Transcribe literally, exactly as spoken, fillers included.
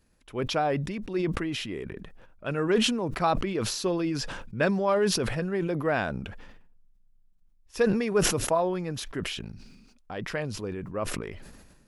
which I deeply appreciated, an original copy of Sully's Memoirs of Henry Legrand, sent me with the following inscription. I translated roughly.